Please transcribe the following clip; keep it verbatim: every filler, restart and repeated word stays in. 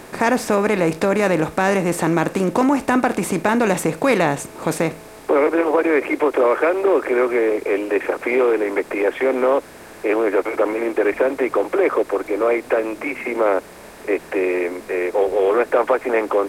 Sobre la historia de los padres de San Martín. ¿Cómo están participando las escuelas, José? Bueno, tenemos varios equipos trabajando. Creo que el desafío de la investigación no es un desafío también interesante y complejo, porque no hay tantísima, este, eh, o, o no es tan fácil encontrar